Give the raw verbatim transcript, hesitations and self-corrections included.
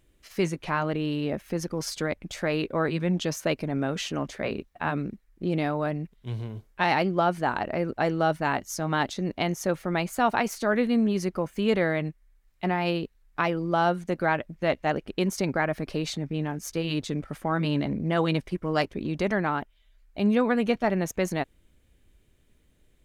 physicality, a physical stra- trait, or even just like an emotional trait. Um, you know, and mm-hmm. I, I love that. I I love that so much. And and so for myself, I started in musical theater, and and I I love the grat that that like instant gratification of being on stage and performing and knowing if people liked what you did or not. And you don't really get that in this business.